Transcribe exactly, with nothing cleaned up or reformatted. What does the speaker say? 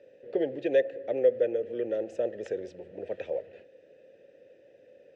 commune bu ci nekk am na benn lu naan centre de service boobu mën fa taxawal